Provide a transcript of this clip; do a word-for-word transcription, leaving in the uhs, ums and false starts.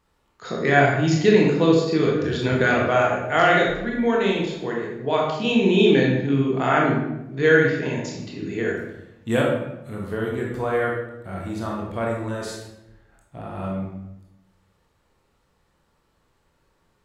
Cl yeah, he's getting close to it, there's no doubt about it. Alright, I got three more names for you. Joaquin Niemann, who I'm very fancy to here. Yep, a very good player. Uh, he's on the putting list. Um